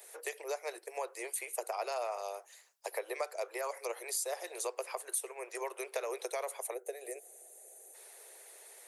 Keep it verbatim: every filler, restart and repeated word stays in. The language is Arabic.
التكنو ده احنا الاتنين مودين فيه، فتعالى هكلمك قبليها واحنا رايحين الساحل نظبط حفله سولومون دي برضو. انت لو انت تعرف حفلات تاني اللي انت